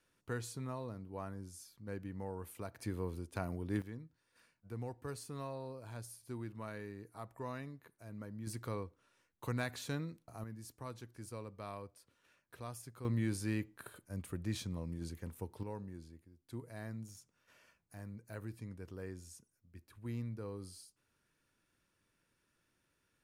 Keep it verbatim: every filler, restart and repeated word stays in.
personal and one is maybe more reflective of the time we live in. The more personal has to do with my upbringing and my musical connection. I mean, this project is all about classical music and traditional music and folklore music, the two ends and everything that lays between those